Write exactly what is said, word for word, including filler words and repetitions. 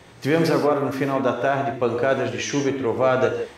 Tivemos agora no final da tarde pancadas de chuva e trovada